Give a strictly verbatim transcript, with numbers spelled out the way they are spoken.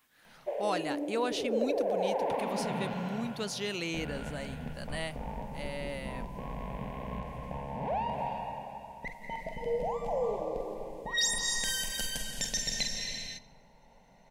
Olha, eu achei muito bonito porque você vê muito as geleiras ainda, né? É...